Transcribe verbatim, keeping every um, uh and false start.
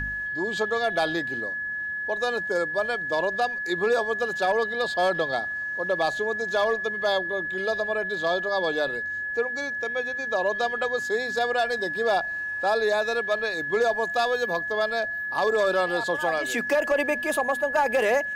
दुईश टका डाली किलो बर्तमान माने दरदाम ये अवस्था चाउल किलो शहे टका गोटे बासुमती चाउल तुम किलो तुम ये शहे टका बजार में तेणुक तुम जब दरदाम टाक से हिसाब से आनी देखा ताल या माने ये अवस्था हम भक्त मैंने आहरी हईरान शोषण स्वीकार करेंगे कि समस्त आगे